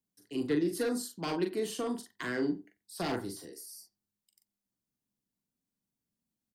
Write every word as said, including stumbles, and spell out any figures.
intelligence, publications and services.